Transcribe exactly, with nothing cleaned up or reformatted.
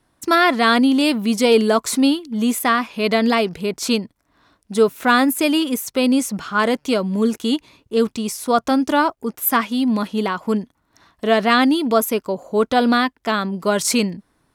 यसमा रानीले विजयलक्ष्मी, लिसा हेडनलाई भेट्छिन्, जो फ्रान्सेली स्पेनिस भारतीय मूलकी एउटी स्वतन्त्र, उत्साही महिला हुन् र रानी बसेको होटलमा काम गर्छिन्।